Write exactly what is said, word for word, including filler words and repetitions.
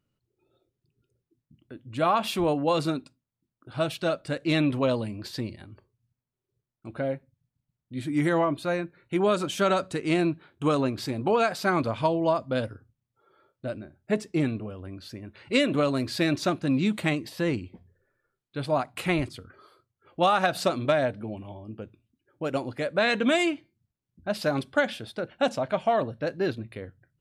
Joshua wasn't hushed up to indwelling sin. Okay? You, you hear what I'm saying? He wasn't shut up to indwelling sin. Boy, that sounds a whole lot better, doesn't it? It's indwelling sin. Indwelling sin is something you can't see, just like cancer. Well, I have something bad going on, but well, it don't look that bad to me. That sounds precious. That's like a harlot, that Disney character.